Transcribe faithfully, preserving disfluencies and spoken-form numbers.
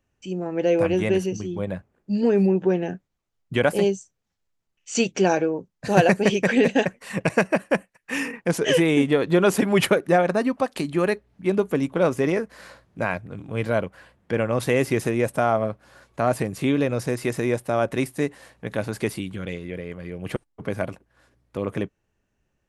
Sí, mamá, me la vi varias También es veces muy y buena. muy, muy buena. ¿Lloraste? Es, sí, claro, toda la película. Eso- Sí, yo, yo no soy mucho, la verdad yo para que llore viendo películas o series, nada, muy raro, pero no sé si ese día estaba, estaba sensible, no sé si ese día estaba triste, el caso es que sí, lloré, lloré, me dio mucho pesar todo lo que le